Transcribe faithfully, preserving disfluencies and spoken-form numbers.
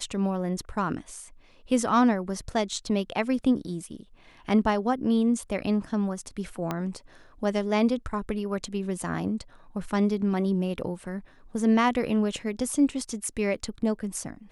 Westmoreland's promise. His honor was pledged to make everything easy, and by what means their income was to be formed, whether landed property were to be resigned or funded money made over, was a matter in which her disinterested spirit took no concern.